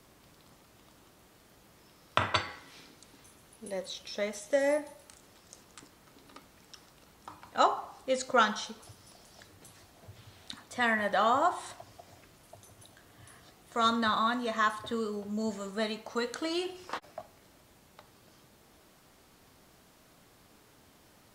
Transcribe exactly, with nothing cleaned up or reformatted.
Let's taste it. Oh, it's crunchy. Turn it off. From now on, you have to move very quickly.